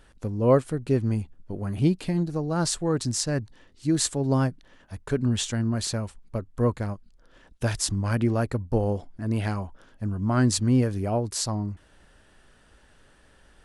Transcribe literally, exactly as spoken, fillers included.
The Lord forgive me, but when he came to the last words and said, useful light, I couldn't restrain myself, but broke out. That's mighty like a bull, anyhow, and reminds me of the old song.